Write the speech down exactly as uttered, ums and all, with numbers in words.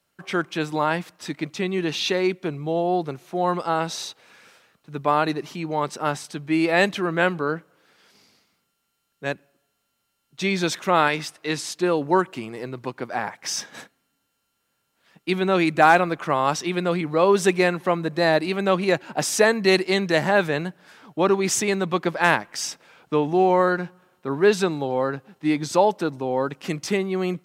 church's life to continue to shape and mold and form us to the body that He wants us to be, and to remember that Jesus Christ is still working in the book of Acts. Even though He died on the cross, even though He rose again from the dead, even though He ascended into heaven, what do we see in the book of Acts? The Lord, the risen Lord, the exalted Lord, continuing